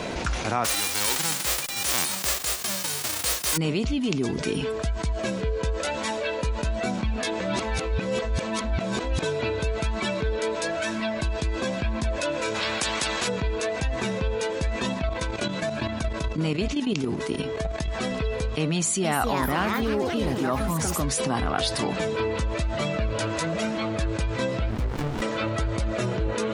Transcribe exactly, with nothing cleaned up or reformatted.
Radio Beograd. Nevidljivi ljudi. Nevidljivi ljudi. Emisija o radiju i radiofonskom stvaralaštvu.